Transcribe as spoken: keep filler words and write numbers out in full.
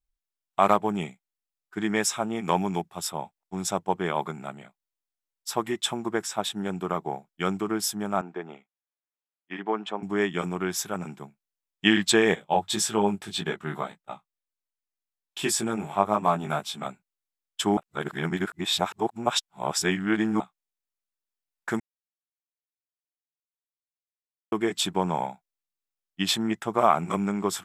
알아보니 그림의 산이 너무 높아서 군사법에 어긋나며 서기 천구백사십 년도라고 연도를 쓰면 안 되니 일본 정부의 연호를 쓰라는 둥 일제의 억지스러운 트집에 불과했다. 키스는 화가 많이 났지만 금 속에 집어넣어 이십 미터가 안 넘는 것으로